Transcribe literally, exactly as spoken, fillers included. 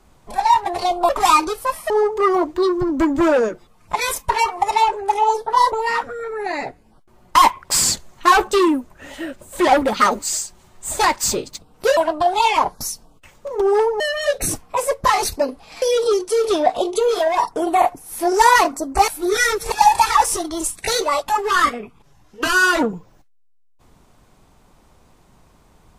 Balik lagi X. How do you float a house? That's it. Durable helps. X as a punishment. You do you enjoy in the flood. The flood flood the house and you stay like a water. No.